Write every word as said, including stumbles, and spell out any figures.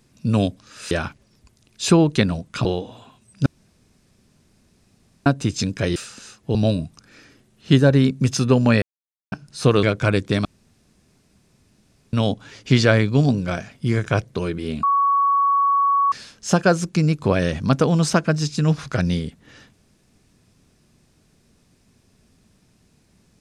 のや正家の顔なティチンカイおもん左三つどもえそれがかれてまのひじゃいぐもんがいがかっといびん杯に加えまたおの杯のふかに